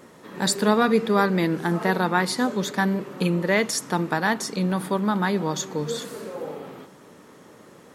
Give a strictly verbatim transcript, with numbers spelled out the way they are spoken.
Es troba habitualment en terra baixa buscant indrets temperats i no forma mai boscos.